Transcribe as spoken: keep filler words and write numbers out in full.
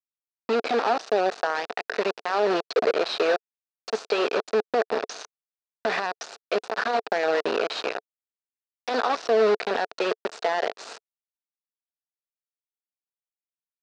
You can also assign a criticality to the issue to state its importance. Perhaps it's a high priority issue. And also you can update the status.